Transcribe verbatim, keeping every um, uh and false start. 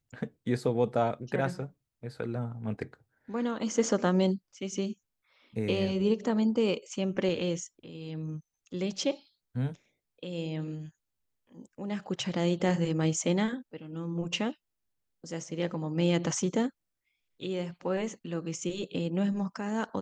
y eso bota claro. grasa, eso es la manteca. Bueno, es eso también, sí, sí. Eh, Eh, directamente siempre es em, leche, ¿Mm? em, unas cucharaditas de maicena, pero no mucha, o sea, sería como media tacita. Y después lo que sí, eh, nuez moscada o